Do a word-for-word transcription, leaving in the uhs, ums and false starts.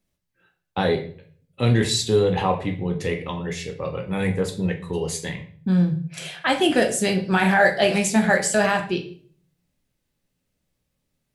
I understood how people would take ownership of it. And I think that's been the coolest thing. Mm. I think what's made my heart, like makes my heart so happy